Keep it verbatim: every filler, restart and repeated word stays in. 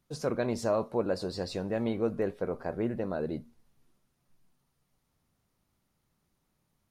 Está organizado por la Asociación de Amigos del Ferrocarril de Madrid.